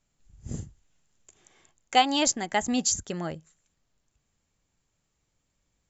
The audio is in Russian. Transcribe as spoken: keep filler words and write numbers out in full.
конечно космический мой